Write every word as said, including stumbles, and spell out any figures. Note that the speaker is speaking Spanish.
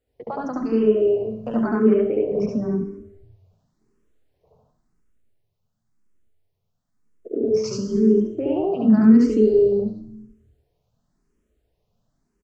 Te cuento que, que lo cambié de dirección. Sí, ¿viste? En cambio, si